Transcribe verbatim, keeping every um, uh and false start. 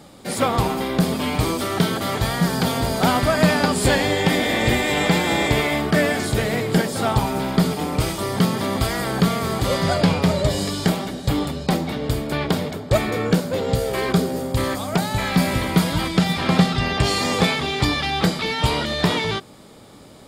Song.